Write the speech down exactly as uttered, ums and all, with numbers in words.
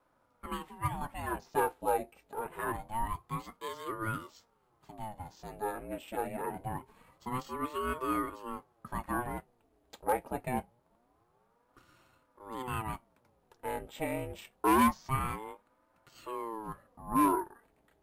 I mean, if you're really looking at stuff like on how to do it, there's an easier ways to do this, and uh, I'm going to show you how to do it. So basically what you're going to do is you click on it, right click it, rename it, and change awesome to row.